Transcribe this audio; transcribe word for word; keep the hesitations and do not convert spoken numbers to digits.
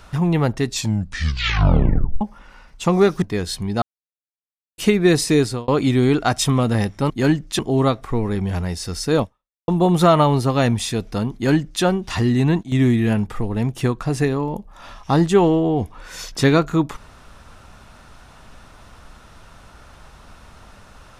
형님한테 진 비주. 천구백구십 년대였습니다. 케이비에스에서 일요일 아침마다 했던 열정 오락 프로그램이 하나 있었어요. 손범수 아나운서가 엠씨였던 열전 달리는 일요일이라는 프로그램 기억하세요? 알죠? 제가 그